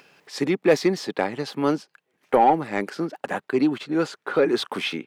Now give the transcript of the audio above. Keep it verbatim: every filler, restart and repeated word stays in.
Sleep less ان سٹایلس منٛز Tom ہینک سٕنز اداکٲری وٕچھنۍ ٲس خٲلص خوشی۔